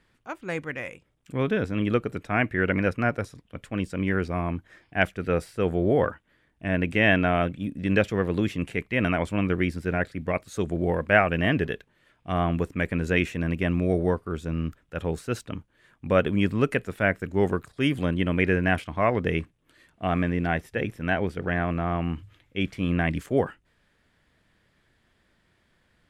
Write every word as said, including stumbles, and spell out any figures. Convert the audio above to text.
of Labor Day. Well, it is. And when you look at the time period, I mean, that's not, that's twenty-some years um after the Civil War. And again, uh, you, the Industrial Revolution kicked in, and that was one of the reasons that actually brought the Civil War about and ended it um, with mechanization and, again, more workers and that whole system. But when you look at the fact that Grover Cleveland, you know, made it a national holiday um, in the United States, and that was around um, eighteen ninety-four.